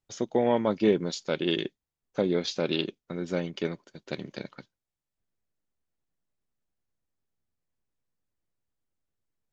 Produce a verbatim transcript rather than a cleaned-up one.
パソコンはまあゲームしたり、作業したり、デザイン系のことやったりみたいな感じ。